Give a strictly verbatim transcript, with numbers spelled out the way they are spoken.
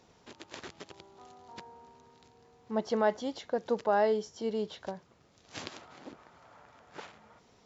математематичка тупая истеричка